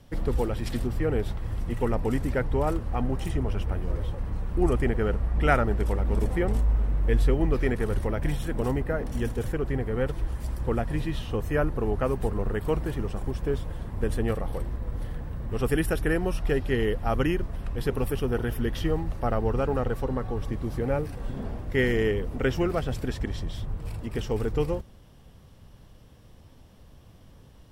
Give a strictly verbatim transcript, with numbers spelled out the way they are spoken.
Con las instituciones y con la política actual a muchísimos españoles. Uno tiene que ver claramente con la corrupción, el segundo tiene que ver con la crisis económica y el tercero tiene que ver con la crisis social provocado por los recortes y los ajustes del señor Rajoy. Los socialistas creemos que hay que abrir ese proceso de reflexión para abordar una reforma constitucional que resuelva esas tres crisis y que sobre todo